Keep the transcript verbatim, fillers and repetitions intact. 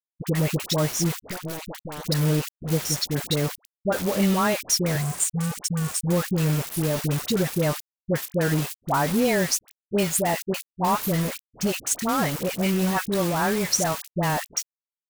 Of course, you generally this is true too. But in my experience, working in the field, the intuitive field, for thirty-five years, is that it often takes time, it, and you have to allow yourself that